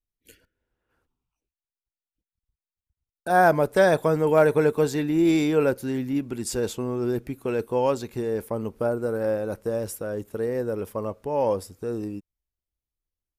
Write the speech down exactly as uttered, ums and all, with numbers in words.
Eh, ma te quando guardi quelle cose lì, io ho letto dei libri, cioè, sono delle piccole cose che fanno perdere la testa ai trader, le fanno apposta. Te devi